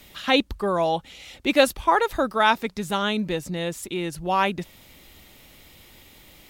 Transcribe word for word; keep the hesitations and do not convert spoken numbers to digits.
hype girl because part of her graphic design business is wide